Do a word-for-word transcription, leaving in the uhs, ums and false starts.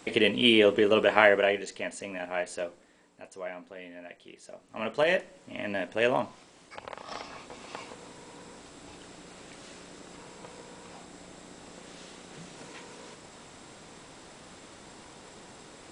Make it in E, it'll be a little bit higher, but I just can't sing that high, so that's why I'm playing in that key. So I'm going to play it and uh, play along.